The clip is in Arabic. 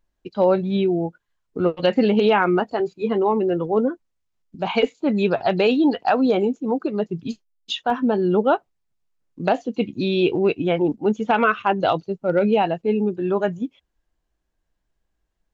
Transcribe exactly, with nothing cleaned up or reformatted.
ايطالي و- واللغات اللي هي عامه فيها نوع من الغنى، بحس بيبقى باين قوي. يعني انت ممكن ما تبقيش فاهمه اللغه، بس تبقي و- يعني وانت سامعه حد او بتتفرجي على فيلم باللغه دي،